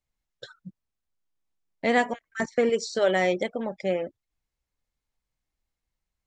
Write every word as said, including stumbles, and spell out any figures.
Era como más feliz sola, ella como que,